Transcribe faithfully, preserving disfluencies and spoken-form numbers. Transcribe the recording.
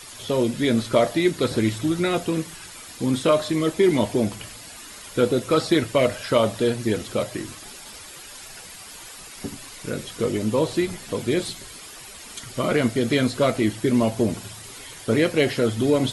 savu dienas kārtību, kas ir izsludināta, un, un sāksim ar pirmo punktu. Tātad, kas ir par šādu te dienas kārtību? Redzu, ka vienbalsīgi. Paldies. Pārējām pie dienas kārtības pirmā punkta. Par iepriekšējās domas